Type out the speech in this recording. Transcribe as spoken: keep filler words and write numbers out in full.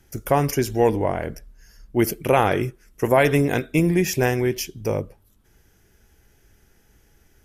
to countries worldwide, with Rai providing an English-language dub.